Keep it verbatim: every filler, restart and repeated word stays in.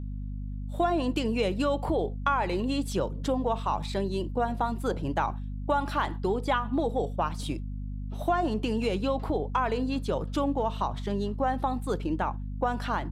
欢迎订阅优酷二零一九中国好声音官方自频道，观看独家幕后花絮。欢迎订阅优酷二零一九中国好声音官方自频道，观看